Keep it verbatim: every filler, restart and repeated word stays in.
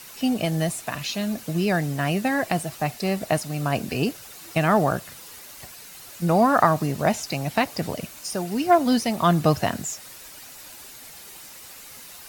Working in this fashion, we are neither as effective as we might be in our work, nor are we resting effectively. So we are losing on both ends.